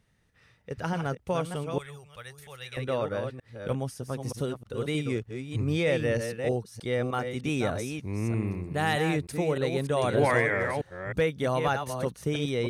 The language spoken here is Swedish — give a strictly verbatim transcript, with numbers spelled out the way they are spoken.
Ett annat par som går ihop och det är två legendarer. Jag måste faktiskt ta upp det. Och det är ju Mieres och eh, Matti Diaz. Mm. Det här är ju två legendarer som bägge har varit topp tio